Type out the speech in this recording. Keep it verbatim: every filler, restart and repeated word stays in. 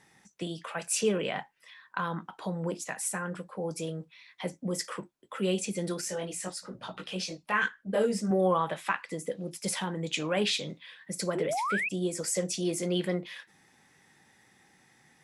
the criteria um, upon which that sound recording has was cr created, and also any subsequent publication. That those more are the factors that would determine the duration as to whether it's fifty years or seventy years, and even